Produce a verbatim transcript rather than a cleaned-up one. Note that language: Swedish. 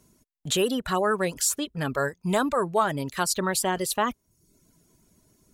J D Power ranks Sleep Number number one in customer satisfaction.